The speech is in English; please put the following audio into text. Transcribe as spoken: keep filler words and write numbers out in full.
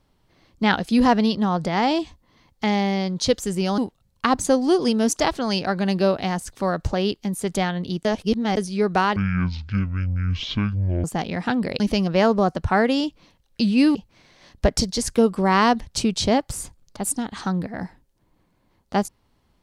Now, if you haven't eaten all day and chips is the only, absolutely, most definitely are going to go ask for a plate and sit down and eat the because your body is giving you signals that you're hungry. The only thing available at the party, you, but to just go grab two chips, that's not hunger. That's